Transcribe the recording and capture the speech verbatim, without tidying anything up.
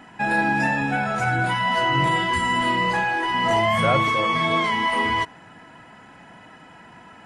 Sad song.